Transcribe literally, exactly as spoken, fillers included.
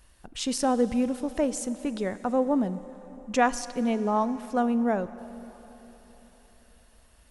She saw the beautiful face and figure of a woman dressed in a long flowing robe.